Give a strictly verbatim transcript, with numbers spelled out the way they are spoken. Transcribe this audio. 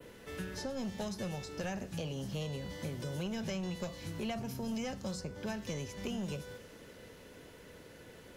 son en pos de mostrar el ingenio, el dominio técnico y la profundidad conceptual que distingue